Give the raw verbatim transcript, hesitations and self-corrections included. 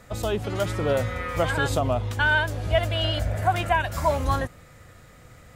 I'll say for the rest of the rest um, of the summer. Um, going to be probably down at Cornwall.